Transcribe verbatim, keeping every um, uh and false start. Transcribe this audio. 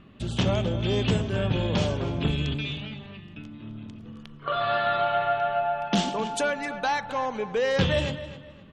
Just trying to make a devil out of me. Don't turn your back on me, baby.